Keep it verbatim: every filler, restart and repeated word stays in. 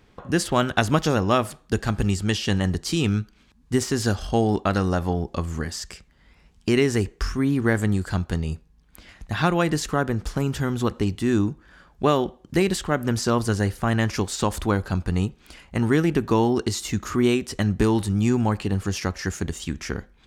This one, as much as I love the company's mission and the team, this is a whole other level of risk. It is a pre-revenue company. Now, how do I describe in plain terms what they do? Well, they describe themselves as a financial software company, and really the goal is to create and build new market infrastructure for the future.